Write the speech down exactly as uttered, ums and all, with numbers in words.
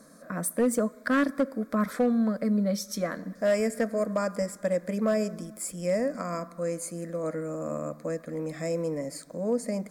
astăzi o carte cu parfum eminescian. Este vorba despre prima ediție a poeziilor poetului Mihai Eminescu. Se